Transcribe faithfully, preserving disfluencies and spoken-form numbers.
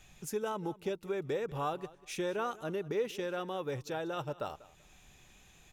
સિલસિલા મુખ્યત્વે બે ભાગ, શેરા અને બે શેરામાં વહેંચાયેલા હતા.